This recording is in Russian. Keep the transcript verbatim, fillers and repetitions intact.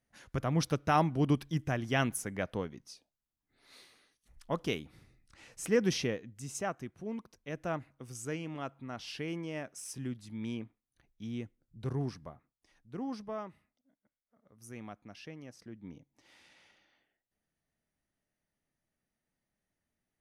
Потому что там будут итальянцы готовить. Окей. Следующее, десятый пункт — это взаимоотношения с людьми и дружба. Дружба, взаимоотношения с людьми.